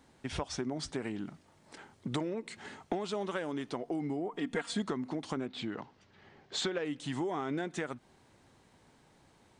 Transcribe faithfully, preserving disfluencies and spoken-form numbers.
est forcément stérile. Donc, engendré en étant homo est perçu comme contre nature. Cela équivaut à un interdit